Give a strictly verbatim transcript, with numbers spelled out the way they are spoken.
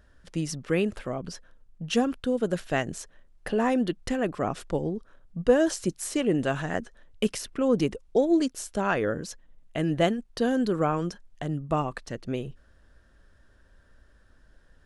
These brain throbs jumped over the fence, climbed the telegraph pole, burst its cylinder head, exploded all its tires, and then turned around and barked at me.